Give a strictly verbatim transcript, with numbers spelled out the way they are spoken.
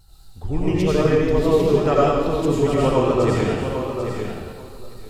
ঘূর্ণিঝড়ের বিধ্বস্ত চব্বিশ ঘন্টা